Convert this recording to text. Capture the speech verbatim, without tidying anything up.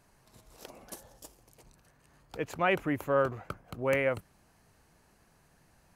It's my preferred way of